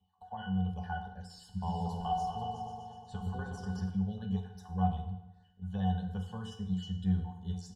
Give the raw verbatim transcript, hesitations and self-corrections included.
requirement of the habit as small as possible. So for instance, if you only get into running, then the first thing you should do is